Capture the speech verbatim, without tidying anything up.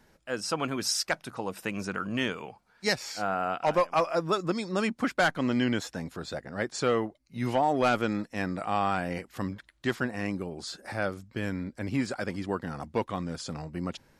as someone who is skeptical of things that are new. Yes. Uh, Although, I'll, I'll, let me let me push back on the newness thing for a second, right? So Yuval Levin and I, from different angles, have been, and he's, I think he's working on a book on this, and I'll be much